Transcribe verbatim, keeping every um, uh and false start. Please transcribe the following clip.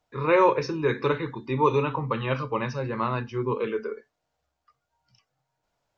Reo es el director ejecutivo de una compañía japonesa llamada Judo Ltd.